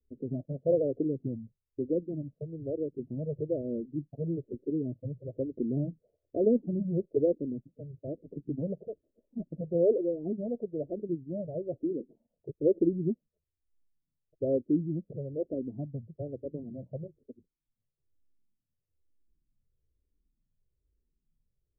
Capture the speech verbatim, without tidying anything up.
انت عشان اتفرج على كل افلامه بجد. انا مستني المره كنت مره كده اجيب كل سلسله افلام الافلام كلها. انا مش هنيجي هيك بقى في المسلسل مش عارف كنت بقول لك كنت بقول لك عايز اقول لك كنت بحب ازاي انا عايز احكي لك. كنت فاكر يجي هيك فتيجي هيك على الموقع المحدد بتاعنا طبعا انا خمس